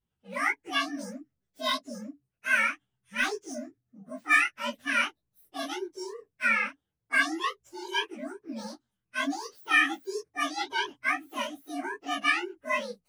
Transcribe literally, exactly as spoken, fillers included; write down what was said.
rock climbing, trekking आ hiking गुफा अर्थात स्पेलुंकिंग आ पाइनक खेलक रूप में अनेक साहसिक पर्यटन अवसर सेहो प्रदान करैत